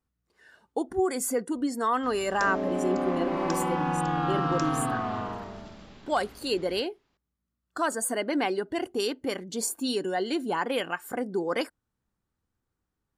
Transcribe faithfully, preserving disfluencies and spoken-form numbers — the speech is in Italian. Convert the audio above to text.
Oppure se il tuo bisnonno era per esempio un erborista, puoi chiedere cosa sarebbe meglio per te per gestire o alleviare il raffreddore.